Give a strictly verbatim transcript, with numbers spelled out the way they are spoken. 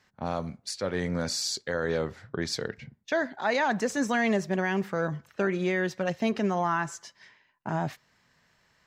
um, studying this area of research? Sure. Uh, yeah, distance learning has been around for thirty years, but I think in the last uh,